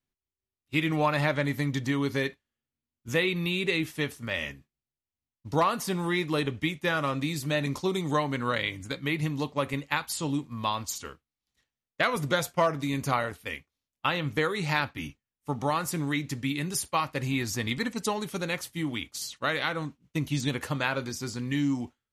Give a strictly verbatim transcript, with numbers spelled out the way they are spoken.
He didn't want to have anything to do with it. They need a fifth man. Bronson Reed laid a beatdown on these men, including Roman Reigns, that made him look like an absolute monster. That was the best part of the entire thing. I am very happy for Bronson Reed to be in the spot that he is in, even if it's only for the next few weeks, right? I don't think he's going to come out of this as a new